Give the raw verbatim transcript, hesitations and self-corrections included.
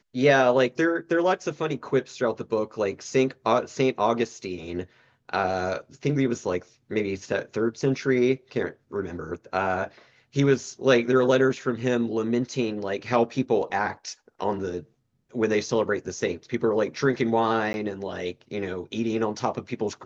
Yeah, like there there are lots of funny quips throughout the book, like Saint uh, Saint Augustine. Uh, I think he was like maybe se- third century, can't remember. Uh, he was like there are letters from him lamenting like how people act on the when they celebrate the saints. People are like drinking wine and like you know eating on top of people's